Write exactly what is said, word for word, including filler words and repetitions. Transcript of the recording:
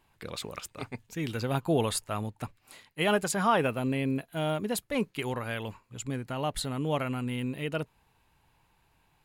kokeilla suorastaan. Siltä se vähän kuulostaa, mutta ei anneta se haitata. Niin, äh, mitäs penkkiurheilu? Jos mietitään lapsena, nuorena, niin ei tarvitse